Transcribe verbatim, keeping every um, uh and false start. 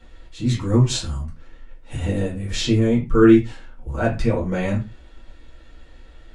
She's growed some, and if she ain't pretty, well, I'd tell a man.